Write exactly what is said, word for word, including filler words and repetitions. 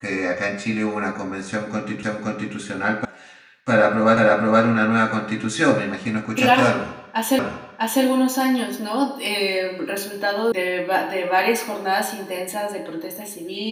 que acá en Chile hubo una convención constitucional para aprobar, para aprobar una nueva constitución, me imagino escuchaste claro. algo. Hace, hace algunos años, ¿no? Eh, resultado de, de varias jornadas intensas de protesta civil,